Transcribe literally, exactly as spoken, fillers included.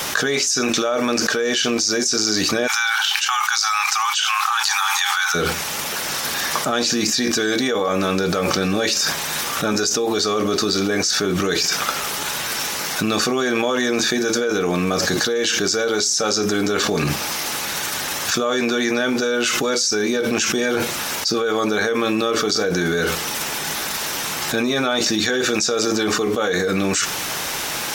Krächzend, lärmend, kreischend setzte sie sich nieder, schurke seinen Trotschen an die Eindelijk drie theorieën aan aan de dankele nacht, dan des Tages Arbeit ze längst vollbracht. En na frühen Morgen fiel het wetter aan, met gekreisch, gezerres, zasse drin davon. Flying durch den Ämter, spurz der Erdenspeer, so wie wenn der Himmel nur für Seite wäre. En een eigentlich Häufen zasse drin vorbei, en um